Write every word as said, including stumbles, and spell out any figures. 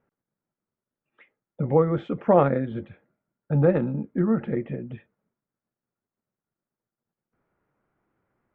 The boy was surprised and then irritated.